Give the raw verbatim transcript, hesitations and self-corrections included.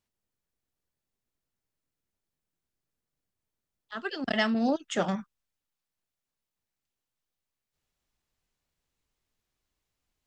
Ah, pero no era mucho.